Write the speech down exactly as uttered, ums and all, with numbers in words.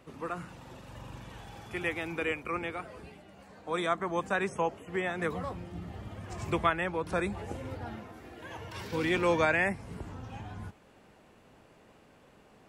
बड़ा किले के अंदर एंटर होने का। और यहाँ पे बहुत सारी शॉप्स भी हैं, देखो दुकानें हैं बहुत सारी। और ये लोग आ रहे हैं